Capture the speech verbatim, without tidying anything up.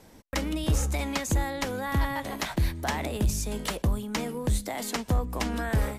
Aprendiste ni a saludar. Parece que hoy me gustas un poco más.